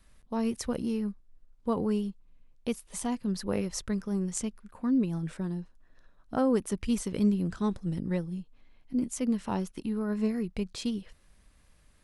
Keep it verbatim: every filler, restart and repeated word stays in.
Why, it's what you, what we, it's the Sackham's way of sprinkling the sacred cornmeal in front of. Oh, it's a piece of Indian compliment, really, and it signifies that you are a very big chief.